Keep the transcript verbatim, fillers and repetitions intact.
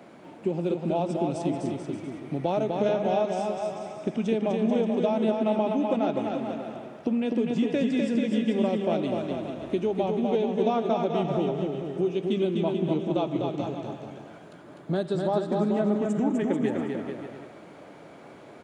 जो हज़रत मुआज़ को नसीब हुई। मुबारक हो मुआज़ कि तुझे महबूब खुदा ने अपना महबूब बना लिया। तुमने तो जीते जी जिंदगी की मुराद पा ली कि जो महबूब खुदा का हबीब हो वो यकीनन महबूब खुदा भी होता है। मैं जज्बात की दुनिया में कुछ दूर निकल गया।